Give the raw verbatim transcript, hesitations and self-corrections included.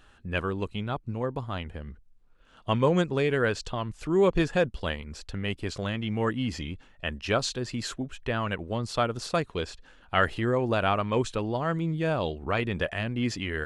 never looking up nor behind him. A moment later, as Tom threw up his head planes to make his landing more easy, and just as he swooped down at one side of the cyclist, our hero let out a most alarming yell right into Andy's ear.